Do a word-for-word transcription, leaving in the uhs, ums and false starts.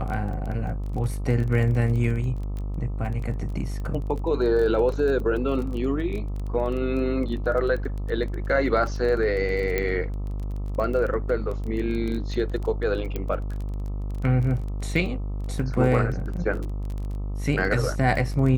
a la voz del Brendan Urie de Panic at the Disco. Un poco de la voz de Brendan Urie con guitarra electri- eléctrica y base de banda de rock del dos mil siete, copia de Linkin Park. Uh-huh. Sí, se es puede. Muy buena descripción. Sí, está, es muy